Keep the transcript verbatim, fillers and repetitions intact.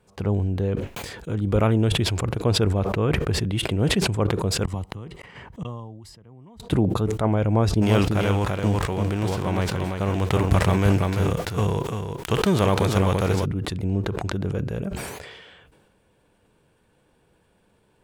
unde liberalii noștri sunt foarte conservatori, P S D-știi noștri sunt foarte conservatori, U S R-ul nostru, cât a mai rămas din el, care, care probabil nu se va mai califica în următorul parlament, tot în zona conservatoare se duce din multe puncte de vedere.